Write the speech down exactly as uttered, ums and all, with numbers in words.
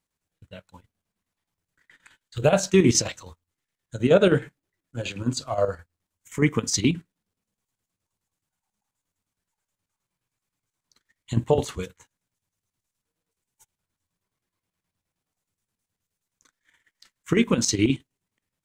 at that point. So that's duty cycle. Now the other measurements are frequency and pulse width. Frequency